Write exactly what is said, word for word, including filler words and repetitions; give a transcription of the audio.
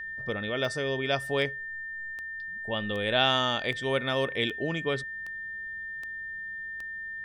pero Aníbal de Acevedo Vilá fue, cuando era exgobernador, el único ex